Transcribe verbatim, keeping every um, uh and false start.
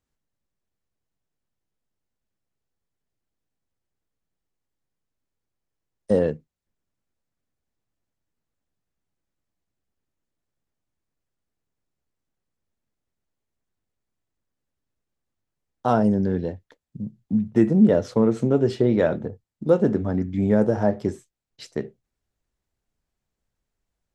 Evet. Aynen öyle. Dedim ya, sonrasında da şey geldi. La dedim, hani dünyada herkes işte